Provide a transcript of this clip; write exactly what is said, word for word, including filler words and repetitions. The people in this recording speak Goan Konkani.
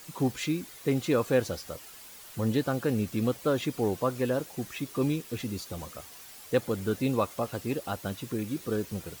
खुबशीं तेंची अफॅर्स आसतात, म्हणजे तांकां नितिमत्ता अशी पळोवपाक गेल्यार खुबशी कमी अशी दिसता म्हाका. ते पद्दतीन वागपा खातीर आतांची पिळगी प्रयत्न करता.